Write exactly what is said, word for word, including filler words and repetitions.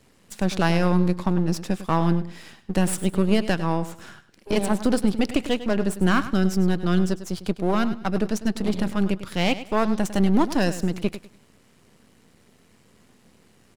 Verschleierung gekommen ist für Frauen. Das rekurriert darauf. Jetzt hast du das nicht mitgekriegt, weil du bist nach neunzehnhundertneunundsiebzig geboren, aber du bist natürlich davon geprägt worden, dass deine Mutter es mitgekriegt hat.